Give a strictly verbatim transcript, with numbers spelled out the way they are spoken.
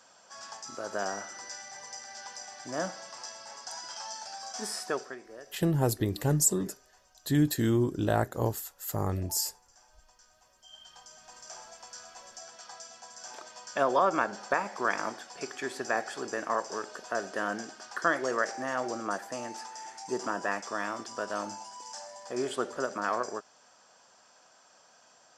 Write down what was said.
But, uh, you know, this is still pretty good. Action has been cancelled due to lack of funds. And a lot of my background pictures have actually been artwork I've done. Currently, right now, one of my fans did my background, but um, I usually put up my artwork.